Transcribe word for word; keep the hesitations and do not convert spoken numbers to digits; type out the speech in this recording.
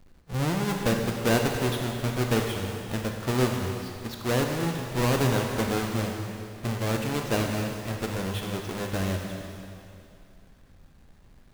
that the gravitational perturbation and of collisions is gradually to broaden out the whole ring, enlarging its area and diminishing its inner diameter.